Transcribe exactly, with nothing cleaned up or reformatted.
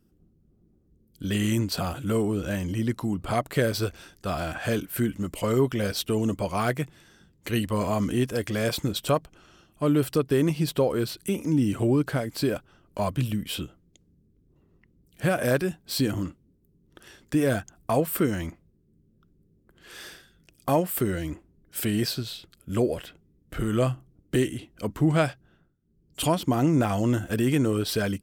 Lægen tager låget af en lille gul papkasse, der er halvt fyldt med prøveglas stående på række, griber om et af glassenes top og løfter denne histories egentlige hovedkarakter op i lyset. Her er det, siger hun. Det er afføring. Afføring, fæses, lort, pøller, bæ og puha. Trods mange navne er det ikke noget særligt